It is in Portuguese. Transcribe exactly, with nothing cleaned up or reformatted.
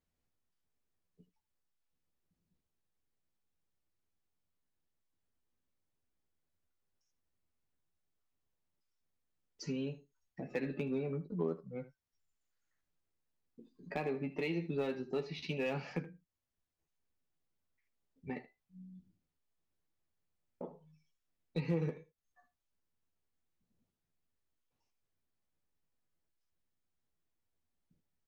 Sim, a série do Pinguim é muito boa também. Cara, eu vi três episódios, eu tô assistindo ela, né?